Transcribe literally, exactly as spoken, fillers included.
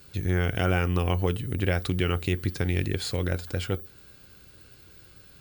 elánnal, hogy, hogy rá tudjanak építeni egyéb szolgáltatásokat.